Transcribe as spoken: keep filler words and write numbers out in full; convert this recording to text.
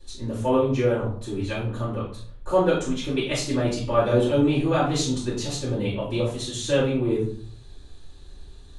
in the following journal to his own conduct, conduct which can be estimated by those only who have listened to the testimony of the officers serving with